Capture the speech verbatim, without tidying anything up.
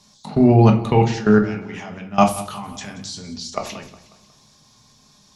cool and kosher and we have enough contents and stuff like that.